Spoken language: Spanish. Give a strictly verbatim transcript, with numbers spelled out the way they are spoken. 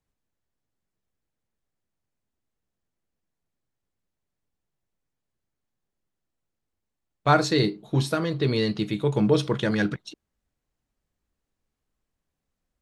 Parce, justamente me identifico con vos porque a mí al principio,